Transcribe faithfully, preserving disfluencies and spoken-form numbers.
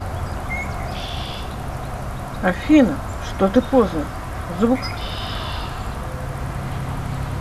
Афина, что ты поздно? Звук